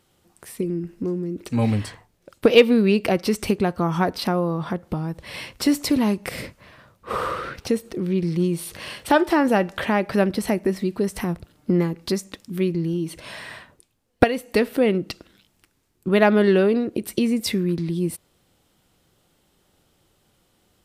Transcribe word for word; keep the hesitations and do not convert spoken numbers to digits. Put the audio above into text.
moment. Moment. But every week I just take like a hot shower or hot bath just to like just release. Sometimes I'd cry because I'm just like, this week was tough. Nah, just release. But it's different. When I'm alone, it's easy to release.